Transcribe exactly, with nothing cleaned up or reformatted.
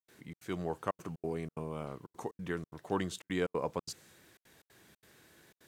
you feel more comfortable, you know, uh, record, during the recording studio, up on